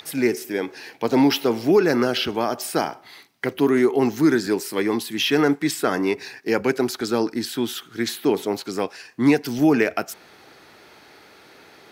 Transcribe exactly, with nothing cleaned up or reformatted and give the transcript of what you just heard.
следствием, потому что воля нашего Отца, которую Он выразил в Своем Священном Писании, и об этом сказал Иисус Христос, Он сказал: «Нет воли Отца».